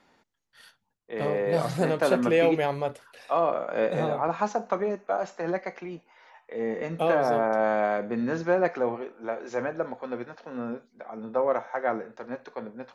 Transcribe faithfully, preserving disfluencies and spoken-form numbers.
اه لا، آه، اصل انا انت لما بشكل يومي بتيجي عامة. اه آه، آه، اه على حسب طبيعة بقى استهلاكك ليه. آه، انت اه بالظبط. بالنسبة لك لو لو- زمان لما كنا بندخل ندور على حاجة على الانترنت كنا بندخل